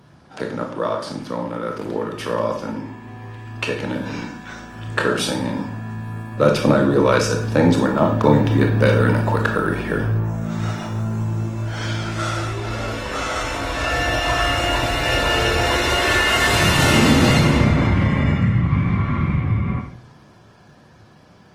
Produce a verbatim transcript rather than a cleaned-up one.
Picking up rocks and throwing it at the water trough and kicking it and cursing, and that's when I realized that things were not going to get better in a quick hurry here.